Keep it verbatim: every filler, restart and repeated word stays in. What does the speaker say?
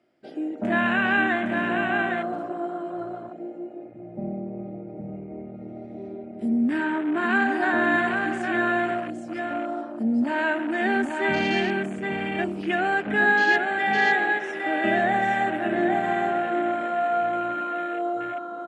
You died for, and now my life is yours, and I will sing of your goodness forever.